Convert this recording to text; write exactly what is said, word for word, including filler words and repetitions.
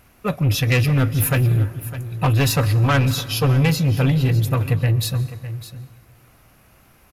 l'aconsegueix una epifania. Els éssers humans són més intel·ligents del que pensen.